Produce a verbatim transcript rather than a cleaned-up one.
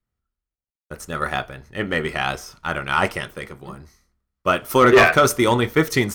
That's never happened. It maybe has. I don't know. I can't think of one. But Florida yeah. Gulf Coast, the only fifteen